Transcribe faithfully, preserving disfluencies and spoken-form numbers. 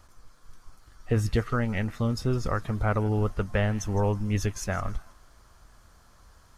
His differing influences are compatible with the band's world music sound.